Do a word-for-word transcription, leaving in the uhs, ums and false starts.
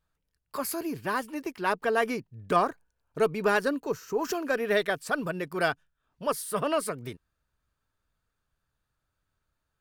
कसरी राजनीतिक लाभका लागि डर र विभाजनको शोषण गरिरहेका छन् भन्ने कुरा म सहन सक्दिनँ।